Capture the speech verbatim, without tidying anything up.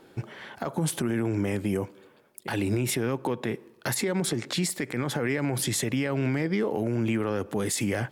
a construir un medio. Al inicio de Ocote, hacíamos el chiste que no sabríamos si sería un medio o un libro de poesía.